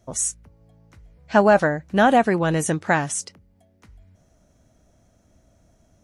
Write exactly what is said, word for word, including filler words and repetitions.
However, not everyone is impressed.